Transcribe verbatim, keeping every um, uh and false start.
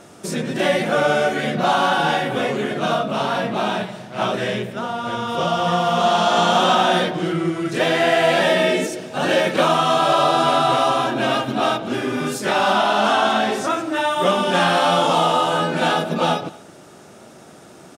In the day hurry by, hurry by, by, by, how they fly, blue days, how they're gone, nothing but blue skies, from now, from now on, nothing but